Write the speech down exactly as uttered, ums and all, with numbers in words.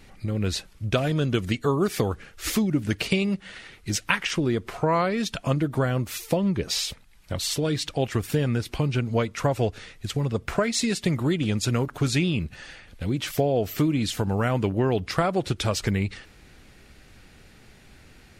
known as Diamond of the Earth or Food of the King, is actually a prized underground fungus. Now, sliced ultra-thin, this pungent white truffle is one of the priciest ingredients in haute cuisine. Now, each fall, foodies from around the world travel to Tuscany